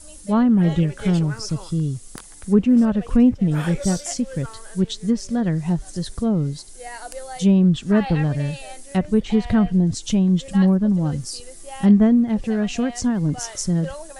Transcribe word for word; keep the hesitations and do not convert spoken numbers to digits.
"Why, my dear Colonel," said he, "would you not acquaint me with that secret which this letter hath disclosed?" James read the letter, at which his countenance changed more than once, and then, after a short silence, said,